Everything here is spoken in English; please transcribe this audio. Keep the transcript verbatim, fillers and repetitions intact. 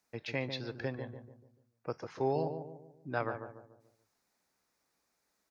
may change his opinion, but the fool never.